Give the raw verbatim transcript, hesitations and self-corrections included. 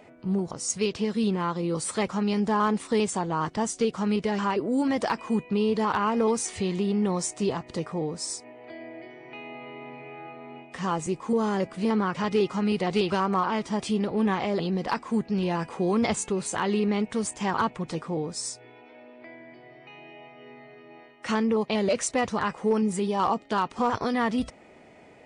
Mures veterinarius recomendan fresalatas de comida H U mit akut meda a los felinos diapticos. Casi cualquier marca de comida de gama alta tiene una L I mit acutnia con estos alimentos terapéuticos. Cuando el experto aconseja optar por una dieta